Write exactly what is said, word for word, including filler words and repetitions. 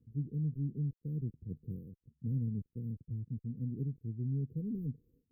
the Energy Insiders podcast. My name is Josh Parkinson. I'm the editor of the New Economy.